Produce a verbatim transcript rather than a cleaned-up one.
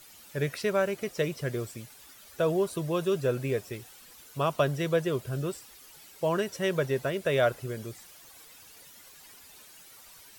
रिक्शे वारे खे चई छॾियोसीं त उहो सुबुह जो जल्दी अचे। मां पंजे बजे उठंदुसि, पौणे छहें बजे ताईं तयार थी वेंदुसि।